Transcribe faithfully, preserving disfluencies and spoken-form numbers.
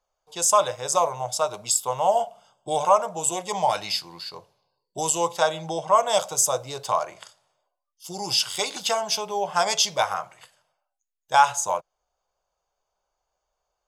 که سال هزار و نهصد و بیست و نه بحران بزرگ مالی شروع شد. بزرگترین بحران اقتصادی تاریخ. فروش خیلی کم شد و همه چی به هم ریخت. ده سال